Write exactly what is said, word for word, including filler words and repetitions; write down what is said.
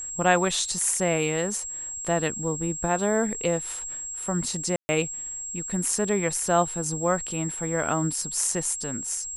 What I wish to say is that it will be better if, from today, you consider yourself as working for your own subsistence.